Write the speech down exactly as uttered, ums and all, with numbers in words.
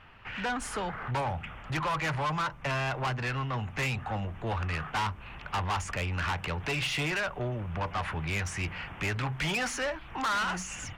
dançou. Bom, de qualquer forma, é, o Adriano não tem como cornetar a vascaína Raquel Teixeira ou o botafoguense Pedro Pincer, mas